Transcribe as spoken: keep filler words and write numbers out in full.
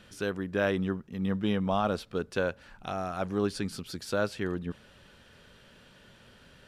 every day, and you're and you're being modest, but uh, uh, I've really seen some success here with your